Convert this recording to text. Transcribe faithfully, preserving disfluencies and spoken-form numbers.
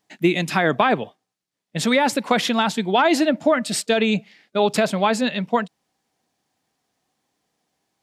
the entire Bible. And so we asked the question last week, why is it important to study the Old Testament? Why is it important